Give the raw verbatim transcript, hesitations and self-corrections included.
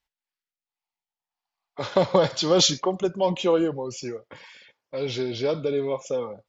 Ouais, tu vois, je suis complètement curieux moi aussi. Ouais. Ah, j'ai j'ai hâte d'aller voir ça. Ouais.